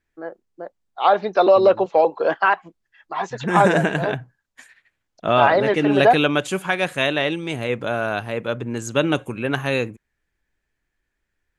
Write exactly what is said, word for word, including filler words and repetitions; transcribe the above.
ما ما عارف انت اللي هو الله مم. يكون في عمق عارف. ما حسيتش بحاجه يعني فاهم. اه، مع ان لكن الفيلم لكن ده، لما تشوف حاجة خيال علمي هيبقى هيبقى بالنسبة لنا كلنا حاجة جديدة.